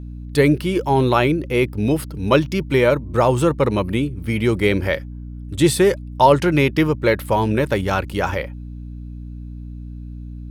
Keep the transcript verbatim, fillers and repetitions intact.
टेंकी online एक मुफ्त multiplayer browser पर मबनी वीडियो गेम है जिसे अल्टरनेटिव प्लेटफ़ॉर्म ने तैयार किया है।